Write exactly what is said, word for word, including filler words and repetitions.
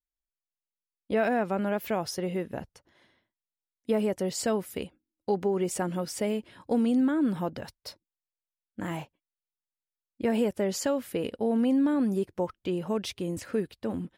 Jag övar några fraser i huvudet. Jag heter Sophie och bor i San Jose och min man har dött. Nej. Jag heter Sophie och min man gick bort i Hodgkins sjukdom